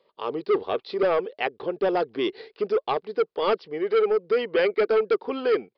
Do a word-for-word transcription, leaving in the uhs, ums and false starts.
আমি তো ভাবছিলাম এক ঘন্টা লাগবে, কিন্তু আপনি তো পাঁচ মিনিটের মধ্যেই ব্যাংক অ্যাকাউন্টটা খুললেন।